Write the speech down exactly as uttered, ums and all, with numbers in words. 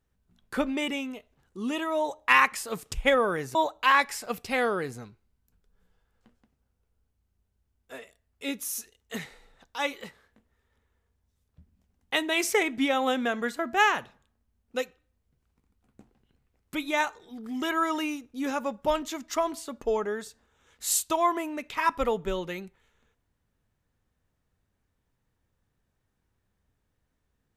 committing literal acts of terrorism. Literal acts of terrorism. It's... I... And they say B L M members are bad. Like... But yeah, literally, you have a bunch of Trump supporters storming the Capitol building